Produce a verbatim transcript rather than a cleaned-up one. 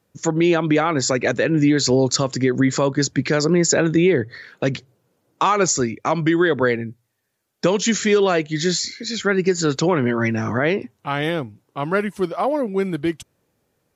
for me, I'm be honest, like at the end of the year, it's a little tough to get refocused because I mean, it's the end of the year. Like, honestly, I'm gonna be real, Brandon. Don't you feel like you're just you're just ready to get to the tournament right now, right? I am. I'm ready for the. I want to win the Big